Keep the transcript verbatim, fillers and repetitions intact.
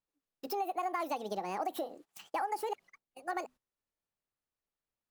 Bütün lezzetlerden daha güzel gibi geliyor bana ya. O da kö... Ya onu da şöyle normal